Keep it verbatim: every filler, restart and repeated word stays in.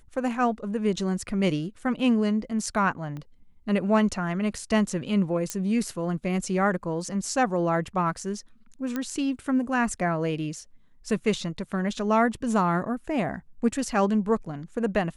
for the help of the Vigilance Committee from England and Scotland, and at one time an extensive invoice of useful and fancy articles in several large boxes was received from the Glasgow ladies, sufficient to furnish a large bazaar or fair, which was held in Brooklyn for the benefit